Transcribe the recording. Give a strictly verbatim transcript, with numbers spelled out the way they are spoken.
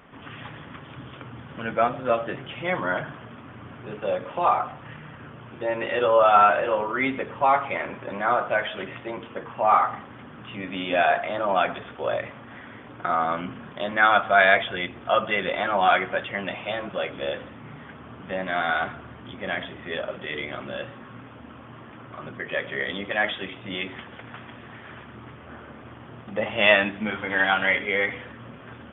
when it bounces off this camera, this uh, clock, then it'll uh, it'll read the clock hands, and now it's actually synced the clock to the uh, analog display. Um, and now if I actually update the analog, if I turn the hands like this, then uh, you can actually see it updating on the on the projector, and you can actually see the hands moving around right here.